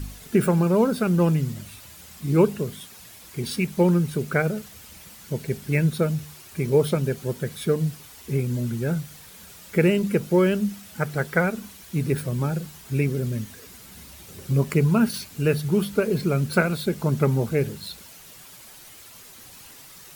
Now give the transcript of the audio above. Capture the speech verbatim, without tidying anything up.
Difamadores anónimos y otros que sí ponen su cara o que piensan que gozan de protección e inmunidad, creen que pueden atacar y difamar libremente. Lo que más les gusta es lanzarse contra mujeres.